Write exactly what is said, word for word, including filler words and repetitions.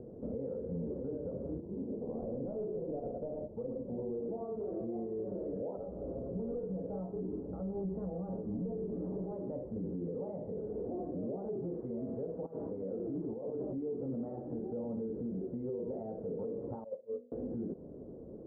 air in your system. All right. Another thing that affects brake fluid is water. We live in the southeast. I mean, we've got a lot of humidity right next to the Atlantic. Water gets in just like air through the rubber seals in the master cylinder, through the seals at the brake caliper, through the